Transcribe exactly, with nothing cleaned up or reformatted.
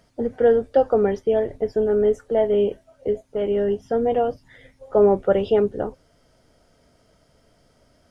El producto comercial es una mezcla de estereoisómeros como por ejemplo